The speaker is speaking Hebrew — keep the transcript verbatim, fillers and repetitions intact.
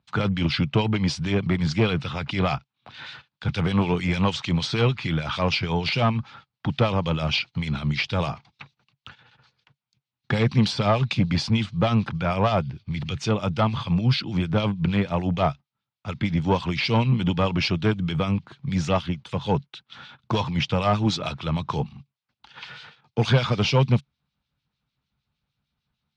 הופקד ברשותו במסגרת החקירה. כתבנו ינובסקי מוסר כי לאחר שהורשם פוטר הבלש מן המשטרה. כעת נמסר כי בסניף בנק בערד מתבצר אדם חמוש ובידיו בני ערובה. על פי דיווח ראשון מדובר בשודד בבנק מזרחי טפחות. כוח משטרה הוזעק למקום. עורכי החדשות